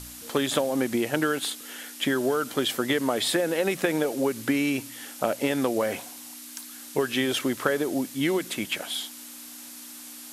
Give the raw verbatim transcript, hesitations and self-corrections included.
Please don't let me be a hindrance to your word. Please forgive my sin, anything that would be uh, in the way. Lord Jesus, we pray that you would teach us.